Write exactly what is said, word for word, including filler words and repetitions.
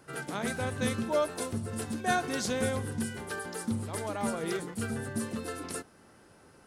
Ainda tem coco, mel de gel. Dá moral aí.